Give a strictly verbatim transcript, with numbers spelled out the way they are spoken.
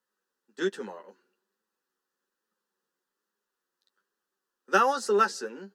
do tomorrow. That was the lesson